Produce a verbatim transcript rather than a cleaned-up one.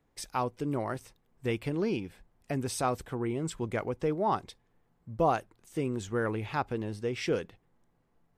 out the North, they can leave, and the South Koreans will get what they want. But things rarely happen as they should.